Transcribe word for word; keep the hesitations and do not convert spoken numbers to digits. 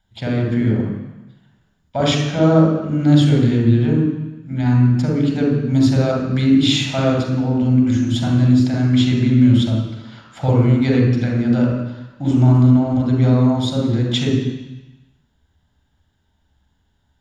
hikaye yapıyor. Başka ne söyleyebilirim? Yani tabii ki de mesela bir iş hayatında olduğunu düşün. Senden istenen bir şey bilmiyorsan, formül gerektiren ya da uzmanlığın olmadığı bir alan olsa bile chat